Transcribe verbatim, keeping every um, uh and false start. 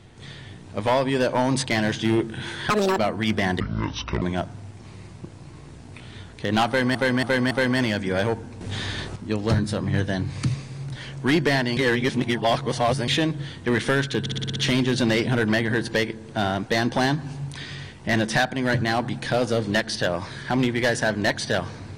Of all of you that own scanners, do you how many know about rebanding that's coming up? Okay, not very many, very many, very many, very many of you. I hope you'll learn something here then. Rebanding here, you give local authorization. It refers to changes in the eight hundred megahertz uh, band plan, and it's happening right now because of Nextel. How many of you guys have Nextel?